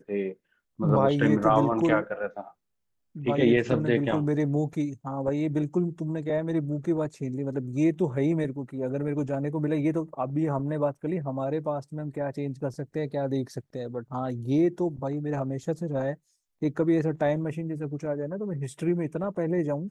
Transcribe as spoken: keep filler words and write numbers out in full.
थे, मतलब भाई उस ये टाइम तो रावण क्या बिल्कुल कर रहा था। ठीक भाई है, ये ये तो सब तुमने देखे बिल्कुल हम। मेरे मुंह की, हाँ भाई ये बिल्कुल तुमने क्या है मेरे मुंह की बात छीन ली। मतलब ये तो है ही मेरे को कि अगर मेरे को जाने को मिला, ये तो अभी हमने बात कर ली हमारे पास में हम क्या चेंज कर सकते हैं क्या देख सकते हैं, बट हाँ ये तो भाई मेरा हमेशा से रहा है कि कभी ऐसा टाइम मशीन जैसा कुछ आ जाए ना तो मैं हिस्ट्री में इतना पहले जाऊं